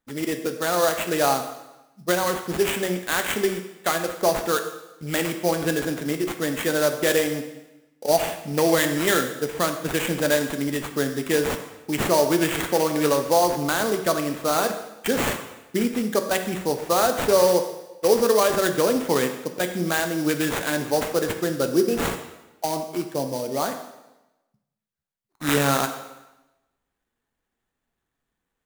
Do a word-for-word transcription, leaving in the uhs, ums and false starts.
You need it, but Brennauer actually, uh, Brennauer's positioning actually kind of cost her many points in his intermediate sprint. She ended up getting off nowhere near the front positions in that intermediate sprint because we saw Wiebes just following the wheel of Vos, Manley coming in third, just beating Kopecky for third, so those are the riders that are going for it. Kopecky, Manley, Wiebes and Vos for the sprint, but Wiebes on eco mode, right? Yeah.